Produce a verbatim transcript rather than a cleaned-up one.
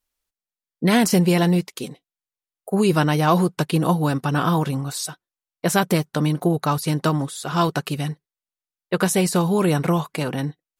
Näen sen vielä nytkin, kuivana ja ohuttakin ohuempana auringossa ja sateettomin kuukausien tomussa hautakiven, joka seisoo hurjan rohkeuden